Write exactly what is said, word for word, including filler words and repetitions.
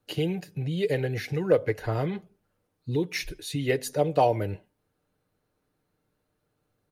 Kind nie einen Schnuller bekam, lutscht sie jetzt am Daumen.